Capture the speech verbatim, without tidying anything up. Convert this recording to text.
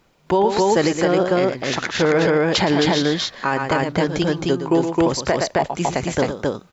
Both cyclical and structural challenges are dampening the growth prospects of this sector.